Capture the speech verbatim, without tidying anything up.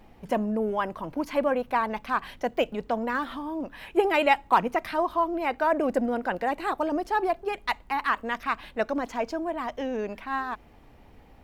จำนวนของผู้ใช้บริการนะคะจะติดอยู่ตรงหน้าห้องยังไงเนี่ยก่อนที่จะเข้าห้องเนี่ยก็ดูจำนวนก่อนก็ได้ถ้าหากว่าเราไม่ชอบยัดเยียดอัดแออัดนะคะแล้วก็มาใช้ช่วงเวลาอื่นค่ะ